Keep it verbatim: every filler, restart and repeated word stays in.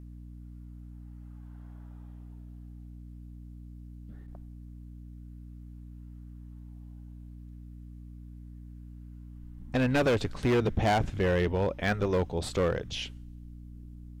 and another to clear the path variable and the local storage.